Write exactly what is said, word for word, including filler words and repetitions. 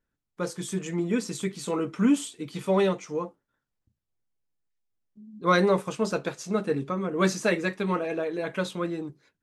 Parce que ceux du milieu, c'est ceux qui sont le plus et qui font rien, tu vois. Ouais, non, franchement, sa pertinente, elle est pas mal. Ouais, c'est ça, exactement, la, la- la classe moyenne.